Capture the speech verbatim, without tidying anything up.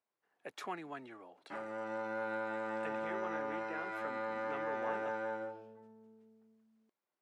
a twenty-one-year-old. And here when I read down from number one,